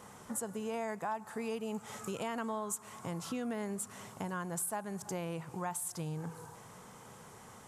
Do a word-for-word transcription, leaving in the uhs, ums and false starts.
of the air, God creating the animals and humans, and on the seventh day resting.